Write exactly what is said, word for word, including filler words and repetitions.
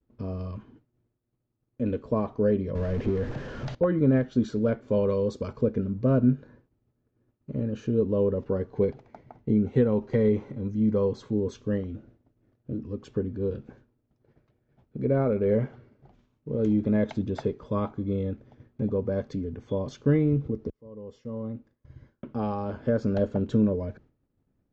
uh, in the clock radio right here. Or you can actually select photos by clicking the button, and it should load up right quick. You can hit OK and view those full screen. It looks pretty good. Get out of there. Well, you can actually just hit clock again and go back to your default screen with the photos showing. Uh, has an F M tuner like